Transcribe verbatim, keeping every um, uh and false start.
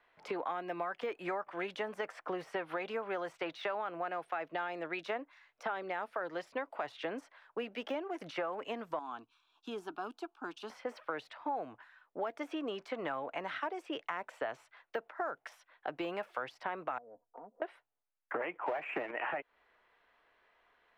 to On the Market, York Region's exclusive radio real estate show on one oh five point nine The Region. Time now for our listener questions. We begin with Joe in Vaughan. He is about to purchase his first home. What does he need to know, and how does he access the perks of being a first-time buyer? Great question. I-